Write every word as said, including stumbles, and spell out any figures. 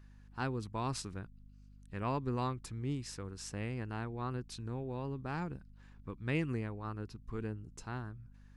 I was boss of it. It all belonged to me, so to say, and I wanted to know all about it. But mainly I wanted to put in the time.